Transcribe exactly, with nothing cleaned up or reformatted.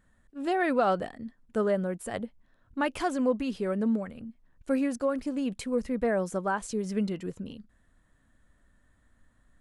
"Very well, then," the landlord said. "My cousin will be here in the morning, for he is going to leave two or three barrels of last year's vintage with me."